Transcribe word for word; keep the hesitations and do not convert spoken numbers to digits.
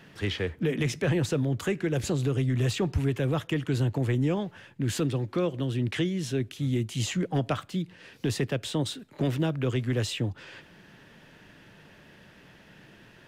Trichet. L'expérience a montré que l'absence de régulation pouvait avoir quelques inconvénients. Nous sommes encore dans une crise qui est issue en partie de cette absence convenable de régulation.